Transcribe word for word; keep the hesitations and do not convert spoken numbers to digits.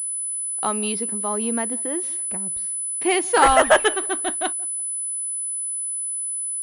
Are music and volume editors? Gabs. Piss off!